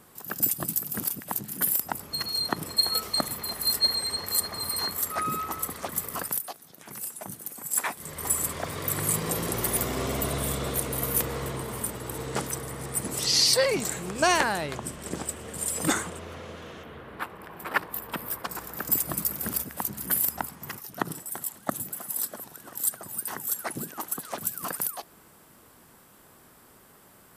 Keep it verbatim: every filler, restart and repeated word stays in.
Nej!